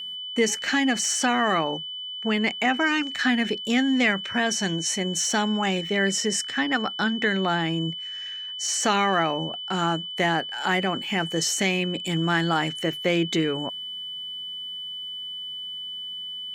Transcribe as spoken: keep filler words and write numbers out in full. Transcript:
this kind of sorrow. Whenever I'm kind of in their presence in some way, there's this kind of underlying sorrow uh, that I don't have the same in my life that they do.